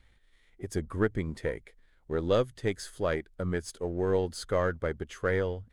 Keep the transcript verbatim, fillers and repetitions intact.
It's a gripping take, where love takes flight amidst a world scarred by betrayal